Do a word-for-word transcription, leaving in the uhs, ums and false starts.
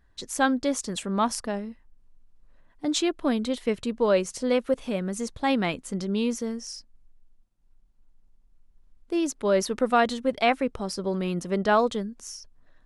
at some distance from Moscow, and she appointed fifty boys to live with him as his playmates and amusers. These boys were provided with every possible means of indulgence,